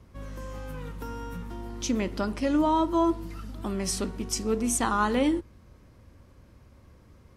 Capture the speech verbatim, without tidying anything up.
Ci metto anche l'uovo, ho messo il pizzico di sale.